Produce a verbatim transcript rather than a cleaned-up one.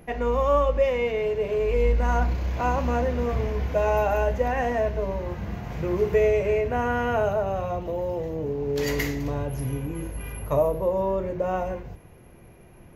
যেন বেরে না আমার নৌকা যেন ডুবে না মন মাঝি খবরদার।